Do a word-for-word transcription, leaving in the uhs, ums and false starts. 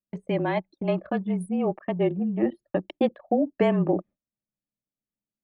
de ses Mmh mh. maîtres qui l'introduisit auprès de l'illustre Pietro Bembo.